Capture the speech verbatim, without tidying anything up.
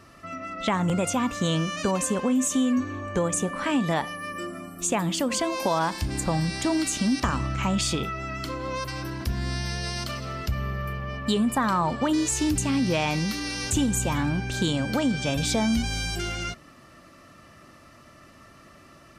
让您的家庭多些温馨，多些快乐，享受生活从钟情岛开始，营造温馨家园，尽享品味人生。